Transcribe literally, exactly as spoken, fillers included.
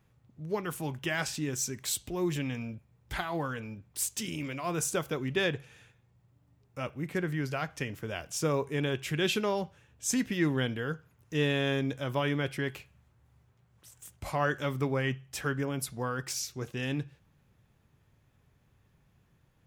wonderful gaseous explosion and power and steam and all this stuff that we did, uh, we could have used Octane for that. So in a traditional C P U render, in a volumetric part of the way turbulence works within